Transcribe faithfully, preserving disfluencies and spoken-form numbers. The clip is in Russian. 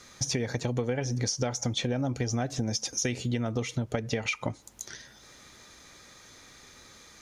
Я хотел бы выразить государствам-членам признательность за их единодушную поддержку.